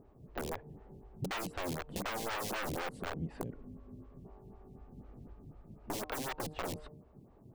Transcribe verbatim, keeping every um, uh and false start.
第三の気の弱い様子を見せる。仲間たちを